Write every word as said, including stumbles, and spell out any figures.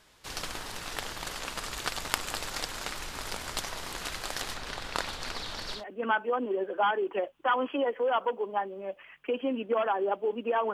အပြင်မှာပြောနေတဲ့စကားတွေထက်တာဝန်ရှိတဲ့ဆိုရပုဂ္ဂိုလ်များအနေနဲ့ဖြည့်ရှင်းပြီးပြောတာတွေကပို့ပြီးတရားဝင်